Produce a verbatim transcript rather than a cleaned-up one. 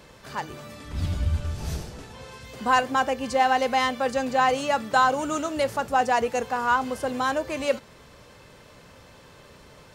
खाली। भारत माता की जय वाले बयान पर जंग जारी। अब दारुल उलूम ने फतवा जारी कर कहा, मुसलमानों के लिए